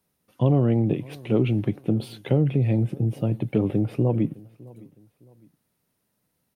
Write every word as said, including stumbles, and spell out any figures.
Honoring the explosion victims currently hangs inside the building's lobby.